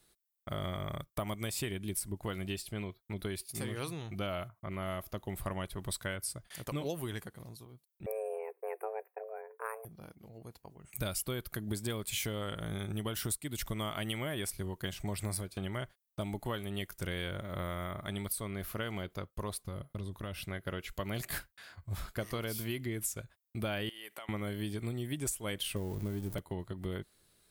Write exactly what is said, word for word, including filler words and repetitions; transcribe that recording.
Там одна серия длится буквально десять минут. Ну, то есть... Серьезно? Ну, да, она в таком формате выпускается. Это ну, ОВА или как она называется? Нет, нет, ОВА это другое. А, да, ОВА это побольше. Да, стоит как бы сделать еще небольшую скидочку на аниме, если его, конечно, можно назвать аниме. Там буквально некоторые э, анимационные фреймы, это просто разукрашенная, короче, панелька, которая двигается. Да, и там она в виде, ну не в виде слайд-шоу, но в виде такого как бы